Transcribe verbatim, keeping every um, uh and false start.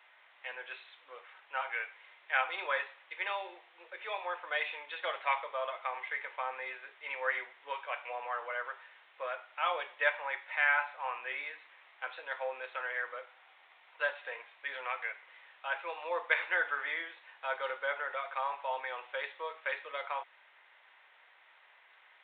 and they're just ugh, not good. Um, anyways, if you know, if you want more information, just go to Taco Bell dot com. I'm sure you can find these anywhere you look, like Walmart or whatever. But I would definitely pass on these. I'm sitting there holding this under here, but that stinks. These are not good. Uh, if you want more BevNerd reviews, uh, go to Bev Nerd dot com. Follow me on Facebook, Facebook dot com.